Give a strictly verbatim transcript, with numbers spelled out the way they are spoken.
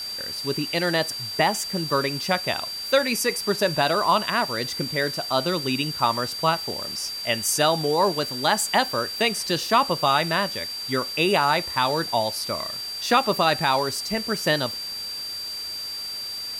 with the internet's best converting checkout, thirty-six percent better on average compared to other leading commerce platforms. And sell more with less effort thanks to Shopify Magic, your A I-powered all-star. Shopify powers ten percent of